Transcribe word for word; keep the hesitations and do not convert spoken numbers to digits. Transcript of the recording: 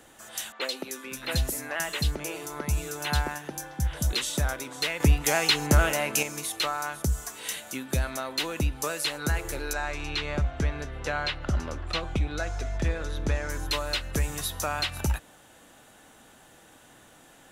Where you be cussing out at me when you high. Good shawty, baby girl, you know that gave me spark. You got my woody buzzing like a light, yeah, up in the dark. I'ma poke you like the Pillsbury boy up in your spot.